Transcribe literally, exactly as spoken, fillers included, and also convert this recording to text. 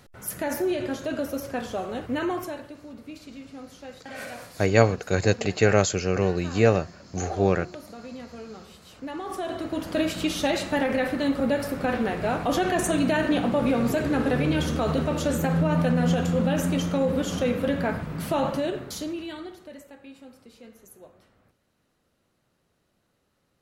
Skazuje każdego z oskarżonych na mocy artykułu двести девяносто шесть. А я вот, когда третий раз уже роллы ела в город, na mocy artykułu czterdzieści sześć paragraf jeden kodeksu karnego orzeka solidarnie obowiązek naprawienia szkody poprzez zapłatę na rzecz Lubelskiej Szkoły Wyższej w Rykach kwoty trzy miliony czterysta pięćdziesiąt tysięcy złotych.